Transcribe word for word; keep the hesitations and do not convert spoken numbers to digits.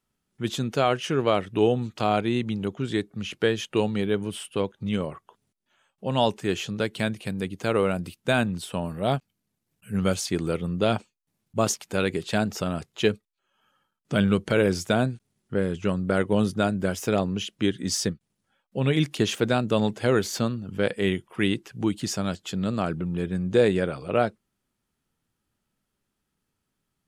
Vicente Archer var. Doğum tarihi bin dokuz yüz yetmiş beş, doğum yeri Woodstock, New York. on altı yaşında kendi kendine gitar öğrendikten sonra üniversite yıllarında bas gitara geçen sanatçı. Danilo Perez'den ve John Bergonz'den dersler almış bir isim. Onu ilk keşfeden Donald Harrison ve Eric Reed bu iki sanatçının albümlerinde yer alarak